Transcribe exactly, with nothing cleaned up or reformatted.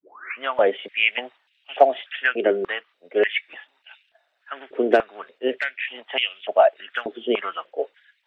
운영과 에스씨비엠은 화성 시출력이라는 데 연결시키겠습니다. 한국 군당국은 일단 추진체 연소가 일정 수준 이루어졌고